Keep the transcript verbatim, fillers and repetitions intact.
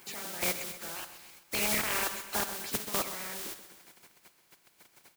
Jeremiah Dinka. They have um, people around